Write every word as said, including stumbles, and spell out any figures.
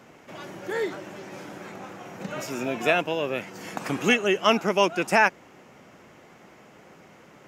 This is an example of a completely unprovoked attack.